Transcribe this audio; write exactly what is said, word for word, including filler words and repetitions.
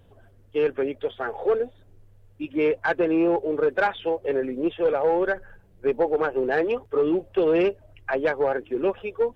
que es el proyecto Sanjones, y que ha tenido un retraso en el inicio de las obras de poco más de un año, producto de hallazgos arqueológicos